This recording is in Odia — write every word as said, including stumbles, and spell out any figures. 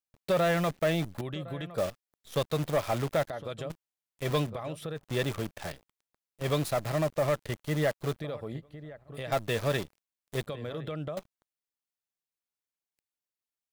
ଉତ୍ତରାୟଣ ପାଇଁ ଗୁଡ଼ି ଗୁଡ଼ିକ ସ୍ୱତନ୍ତ୍ର ହାଲୁକା କାଗଜ ଏବଂ ବାଉଁଶରେ ତିଆରି ହୋଇଥାଏ ଏବଂ ସାଧାରଣତଃ ଠିକିରି ଆକୃତିର ହୋଇ ଏହା ଦେହରେ ଏକ ମେରୁଦଣ୍ଡ